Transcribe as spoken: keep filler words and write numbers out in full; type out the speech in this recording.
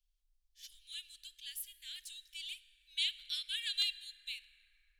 সময় মতো ক্লাসে না যোগ দিলে ম্যাম আবার আমায় বকবেন।